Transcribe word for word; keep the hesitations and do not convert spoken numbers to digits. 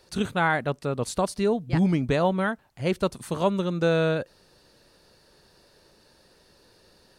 Terug naar dat, uh, dat stadsdeel, ja. Booming Bijlmer. Heeft dat veranderende...